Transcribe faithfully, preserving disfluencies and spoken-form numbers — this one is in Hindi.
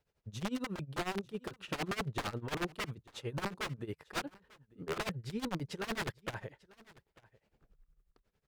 जीव विज्ञान की कक्षा में जानवरों के विच्छेदों को देखकर मेरा जी मिचलाने लगता है।